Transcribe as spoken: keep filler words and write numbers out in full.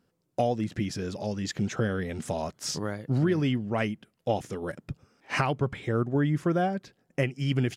all these pieces, all these contrarian thoughts, right. really right off the rip. How prepared were you for that? And even if